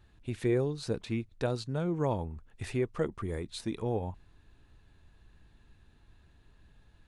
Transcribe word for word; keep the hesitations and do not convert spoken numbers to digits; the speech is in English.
He feels that he does no wrong if he appropriates the ore.